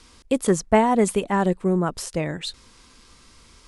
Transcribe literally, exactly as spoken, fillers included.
It's as bad as the attic room upstairs.